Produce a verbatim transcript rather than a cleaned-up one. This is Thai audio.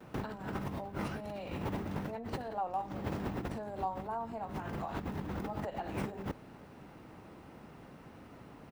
อ่าโอเคงั้นเธอเราลองเธอลองเล่าให้เราฟังก่อนว่าเกิดอะไรขึ้น